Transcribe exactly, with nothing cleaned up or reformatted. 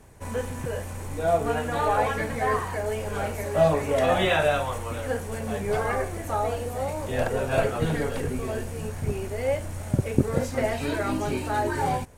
Listen to this. No, want to know no, why your hair is curly and my hair is oh, curly? Yeah. Oh, yeah, that one. Whatever. Because when your follicle yeah, that, that, that, that, that, that, that, created, it grows faster on one side.